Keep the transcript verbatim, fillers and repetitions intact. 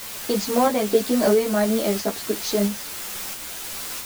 It's more than taking away money and subscriptions.